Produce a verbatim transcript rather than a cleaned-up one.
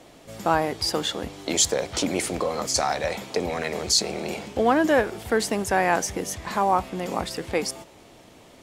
by it socially. Used to keep me from going outside. I didn't want anyone seeing me. Well, one of the first things I ask is how often they wash their face.